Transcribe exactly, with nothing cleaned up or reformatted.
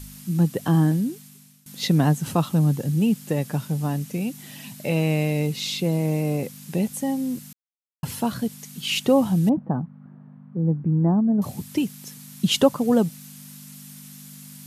מדען, שמאז הפך למדענית, כך הבנתי, שבעצם הפך את אשתו המתה לבינה מלאכותית. אשתו קראו לה